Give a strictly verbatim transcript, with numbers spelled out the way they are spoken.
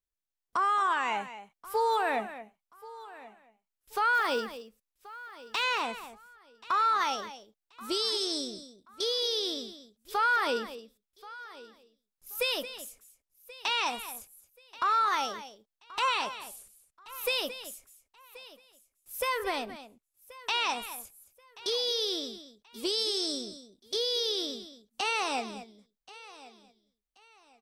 R. Four. Five. F. I. V. E. Five. Six. S. I. X. Six. Seven. S. E. V. E. N.